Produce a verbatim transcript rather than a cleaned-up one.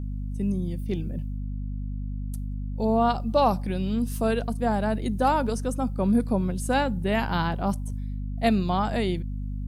til nye filmer. Og bakgrunnen for at vi er her i dag og skal snakke om hukommelse, det er at Emma Øyvind